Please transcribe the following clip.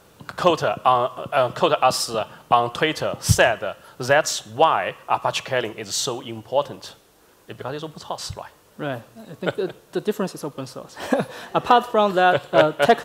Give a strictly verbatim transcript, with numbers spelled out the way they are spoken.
quote, uh, uh, quote us uh, on Twitter said, that's why Apache Kylin is so important. It's because it's open source, right? Right. I think the, the difference is open source. Apart from that, uh, tech